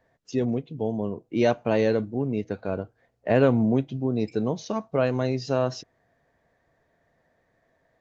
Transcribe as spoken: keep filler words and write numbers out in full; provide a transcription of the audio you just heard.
Sim, é muito bom, mano. E a praia era bonita, cara. Era muito bonita. Não só a praia, mas a